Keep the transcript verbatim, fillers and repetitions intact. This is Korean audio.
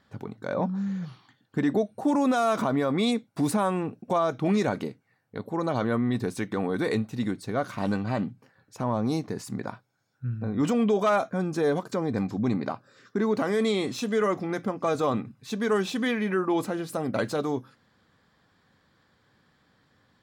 보니까요. 음. 그리고 코로나 감염이 부상과 동일하게 코로나 감염이 됐을 경우에도 엔트리 교체가 가능한 상황이 됐습니다. 음. 이 정도가 현재 확정이 된 부분입니다. 그리고 당연히 십일월 국내 평가전 십일월 십일일로 사실상 날짜도